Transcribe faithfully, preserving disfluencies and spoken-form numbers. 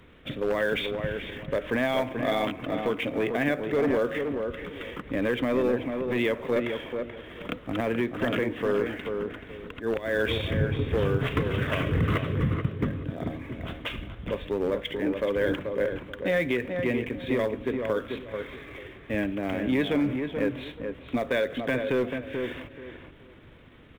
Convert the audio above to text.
to the wires. But for now, um, unfortunately, I have to go to work. And there's my little video clip on how to do crimping for your wires for um, plus a little extra info there. But yeah, again, again, you can see all the good parts and uh, use them. It's it's not that expensive.